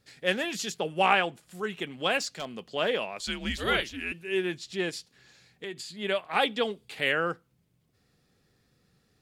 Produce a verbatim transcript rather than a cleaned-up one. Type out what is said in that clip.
And then it's just the wild freaking West come the playoffs. At least right. it, it, it's just, it's, you know, I don't care